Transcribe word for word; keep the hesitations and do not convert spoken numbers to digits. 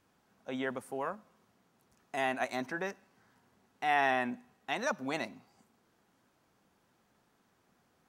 a year before, and I entered it, and I ended up winning.